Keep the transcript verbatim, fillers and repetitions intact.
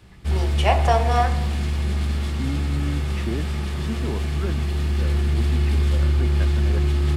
你觉得呢？嗯，确实，其实我个人觉得，我就觉得会产生那个